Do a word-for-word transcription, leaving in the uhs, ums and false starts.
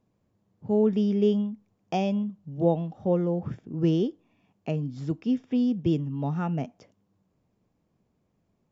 Ho Lee Ling Anne Wong Holloway and Zulkifli Bin Mohamed